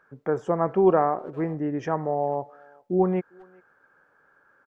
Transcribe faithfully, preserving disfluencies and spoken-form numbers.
per sua natura, quindi diciamo unico.